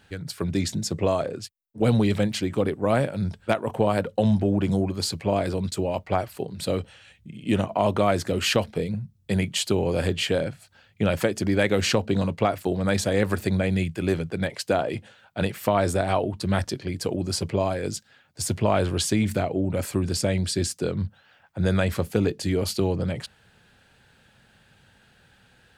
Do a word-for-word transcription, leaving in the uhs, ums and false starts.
from decent suppliers. When we eventually got it right, and that required onboarding all of the suppliers onto our platform. So, you know, our guys go shopping in each store, the head chef, you know, effectively they go shopping on a platform and they say everything they need delivered the next day, and it fires that out automatically to all the suppliers. The suppliers receive that order through the same system, and then they fulfill it to your store the next day.